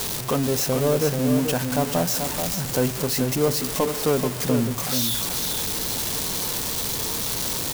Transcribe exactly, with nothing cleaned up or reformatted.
condensadores de muchas capas hasta dispositivos optoelectrónicos.